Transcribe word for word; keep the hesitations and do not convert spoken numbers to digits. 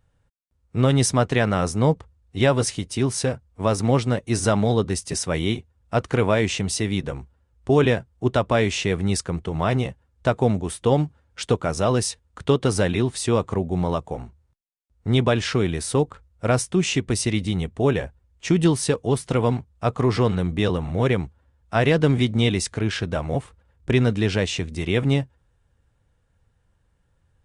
Но несмотря на озноб, я восхитился, возможно, из-за молодости своей, открывающимся видом. Поле, утопающее в низком тумане, таком густом, что казалось, кто-то залил всю округу молоком. Небольшой лесок, растущий посередине поля, чудился островом, окруженным белым морем, а рядом виднелись крыши домов, принадлежащих деревне,